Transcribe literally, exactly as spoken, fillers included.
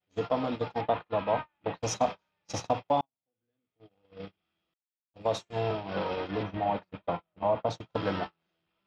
J'ai pas mal de contacts là-bas, donc ça sera, ça sera pas pour euh, réservation, euh, logement, et cetera. On n'aura pas ce problème-là.